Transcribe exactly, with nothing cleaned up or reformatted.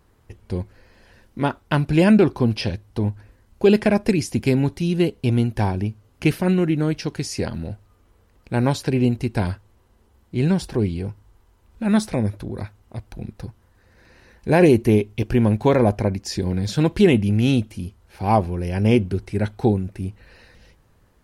Ma ampliando il concetto, quelle caratteristiche emotive e mentali che fanno di noi ciò che siamo, la nostra identità, il nostro io, la nostra natura, appunto. La rete, e prima ancora la tradizione, sono piene di miti, favole, aneddoti, racconti,